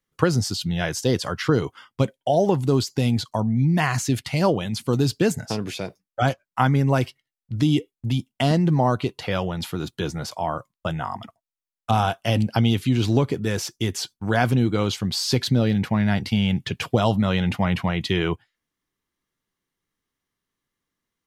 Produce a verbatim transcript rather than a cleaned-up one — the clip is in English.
prison system in the United States are true. But all of those things are massive tailwinds for this business. one hundred percent. Right? I mean, like the the end market tailwinds for this business are phenomenal. Uh, and I mean, if you just look at this, its revenue goes from six million in twenty nineteen to twelve million in twenty twenty-two.